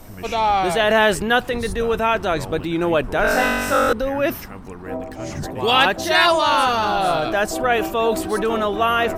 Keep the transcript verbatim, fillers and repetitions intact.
This ad has nothing to do with hot dogs, but do you know what does have something to do with? Coachella! That's right, folks. We're doing a live